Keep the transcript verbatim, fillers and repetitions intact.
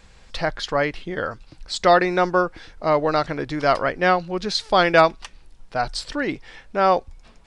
text right here. Starting number, uh, we're not going to do that right now. We'll just find out that's three. Now,